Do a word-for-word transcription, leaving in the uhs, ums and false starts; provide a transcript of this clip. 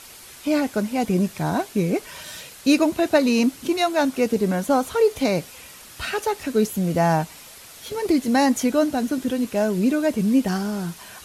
해야 할 건 해야 되니까. 예. 이공팔팔 님, 김혜영과 함께 들으면서 서리태 타작하고 있습니다. 힘은 들지만 즐거운 방송 들으니까 위로가 됩니다.